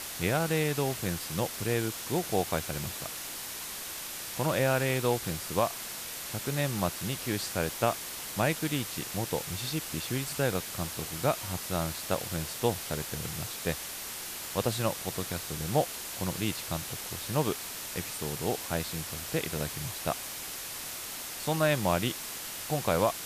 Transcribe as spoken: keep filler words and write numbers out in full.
エアレードオフェンスのプレイブックを公開されました。このエアレードオフェンスは昨年末に休止されたマイク・リーチ元ミシシッピ州立大学監督が発案したオフェンスとされておりまして、私のポッドキャストでもこのリーチ監督を偲ぶエピソードを配信させていただきました。そんな縁もあり、今回は